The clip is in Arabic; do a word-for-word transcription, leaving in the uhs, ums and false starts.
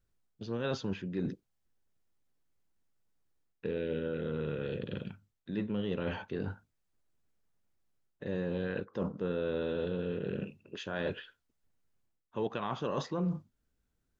بس من غير اصلا مش في الجلد. آه... ليه دماغي رايحة كده؟ آه... طب آه... مش عارف. هو كان عشرة اصلا.